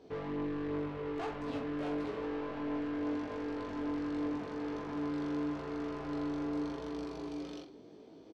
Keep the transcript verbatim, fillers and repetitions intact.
Fuck you, Becky.